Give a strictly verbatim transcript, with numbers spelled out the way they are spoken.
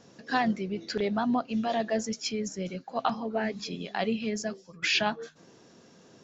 kandi bituremamo imbaraga z'icyizere ko aho bagiye ari heza kurusha